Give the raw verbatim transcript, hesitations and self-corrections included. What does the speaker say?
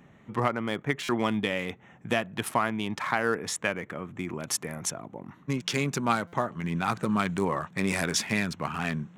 brought him a picture one day that defined the entire aesthetic of the Let's Dance album. He came to my apartment, he knocked on my door, and he had his hands behind